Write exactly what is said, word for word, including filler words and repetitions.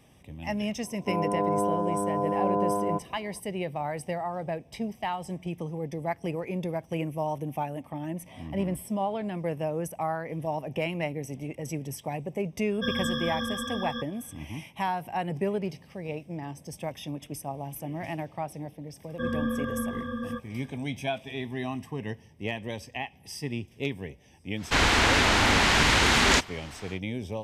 community. And the interesting thing that Deputy Slowly said, that out of this entire city of ours, there are about two thousand people who are directly or indirectly involved in violent crimes. Mm-hmm. An even smaller number of those are involved, gangbangers, as you, as you described, but they do, because of the access to weapons, mm-hmm. have an ability to create mass destruction, which we saw last summer, and are crossing our fingers for that we don't see this summer. Thank you. You can reach out to Avery on Twitter, the address at City Avery. The Inside on City News.